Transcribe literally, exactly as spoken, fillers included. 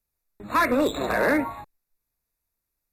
Pardon me, sir.